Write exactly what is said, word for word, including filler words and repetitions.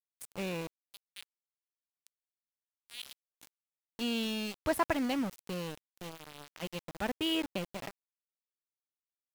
Eh, y pues aprendemos que, que hay que compartir, que hay que